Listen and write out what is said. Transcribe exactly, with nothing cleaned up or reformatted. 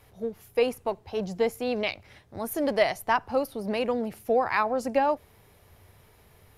whole Facebook page this evening. And listen to this. That post was made only four hours ago.